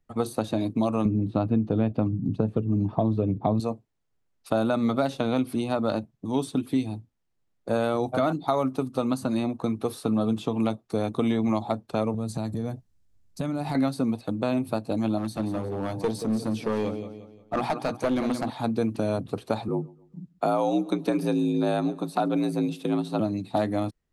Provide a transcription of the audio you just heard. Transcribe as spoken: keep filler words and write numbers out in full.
بس عشان يتمرن ساعتين تلاتة، مسافر من محافظة لمحافظة. فلما بقى شغال فيها بقت وصل فيها. آه وكمان حاول تفضل مثلا ايه، ممكن تفصل ما بين شغلك آه كل يوم لو حتى ربع ساعة كده، تعمل أي حاجة مثلا بتحبها ينفع تعملها. مثلا لو هترسم مثلا شوية، أو حتى هتكلم مثلا حد أنت بترتاح له. أو ممكن تنزل، آه، ممكن ساعات بننزل نشتري مثلا حاجة